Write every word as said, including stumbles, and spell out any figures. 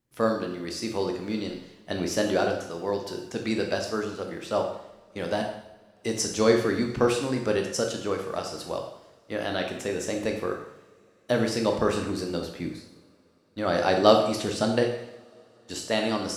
confirmed and you receive Holy Communion and we send you out into the world to, to be the best versions of yourself, you know, that it's a joy for you personally, but it's such a joy for us as well. You know, and I can say the same thing for every single person who's in those pews. You know, I, I love Easter Sunday, just standing on the